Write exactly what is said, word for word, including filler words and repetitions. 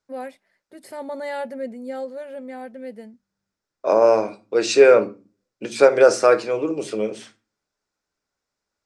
Var. Lütfen bana yardım edin. Yalvarırım yardım edin. Ah başım. Lütfen biraz sakin olur musunuz?